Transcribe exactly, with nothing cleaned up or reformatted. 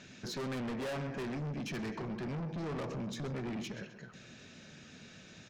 mediante l'indice dei contenuti o la funzione di ricerca.